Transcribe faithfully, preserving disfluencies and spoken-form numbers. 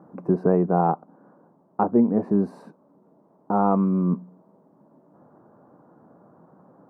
to say that I think this is um,